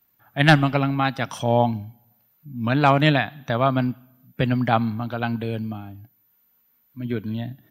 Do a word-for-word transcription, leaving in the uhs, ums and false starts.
ไอ้นั่นมันกำลังมาจากคลองเหมือนเรานี่แหละแต่ว่ามันเป็นดำๆมันกำลังเดินมามันหยุดอย่างเงี้ย